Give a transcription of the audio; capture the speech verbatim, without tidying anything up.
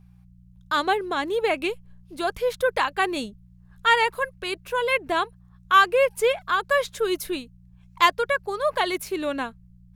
আমার মানিব্যাগে যথেষ্ট টাকা নেই, আর এখন পেট্রোলের দাম আগের চেয়ে আকাশ ছুঁই ছুঁই। এতটা কোনোকালে ছিল না।